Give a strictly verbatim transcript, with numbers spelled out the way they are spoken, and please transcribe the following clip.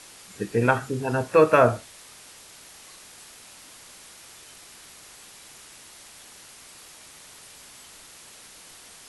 C'était l'artisanat total.